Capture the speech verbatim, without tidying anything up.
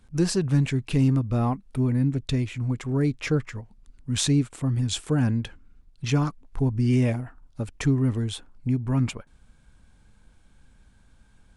This adventure came about through an invitation which Ray Churchill received from his friend Jacques Pourbiere of Two Rivers, New Brunswick.